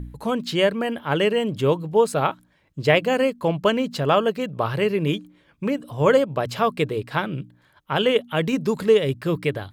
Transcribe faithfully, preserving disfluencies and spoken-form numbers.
ᱡᱚᱠᱷᱚᱱ ᱪᱮᱭᱟᱨᱢᱮᱱ ᱟᱞᱮᱨᱮᱱ ᱡᱚᱜ ᱵᱚᱥ ᱟᱜ ᱡᱟᱭᱜᱟ ᱨᱮ ᱠᱳᱢᱯᱟᱱᱤ ᱪᱟᱞᱟᱣ ᱞᱟᱹᱜᱤᱫ ᱵᱟᱦᱨᱮ ᱨᱤᱱᱤᱡ ᱢᱤᱫ ᱦᱚᱲᱮ ᱵᱟᱪᱷᱟᱣ ᱠᱮᱫᱮ ᱠᱷᱟᱱ ᱟᱞᱮ ᱟᱹᱰᱤ ᱫᱩᱠ ᱞᱮ ᱟᱹᱭᱠᱟᱹᱣ ᱠᱮᱫᱟ ᱾